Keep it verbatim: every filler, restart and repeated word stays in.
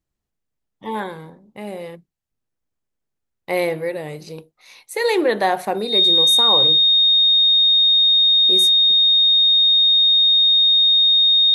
Ah, é. É verdade. Você lembra da família dinossauro? Isso.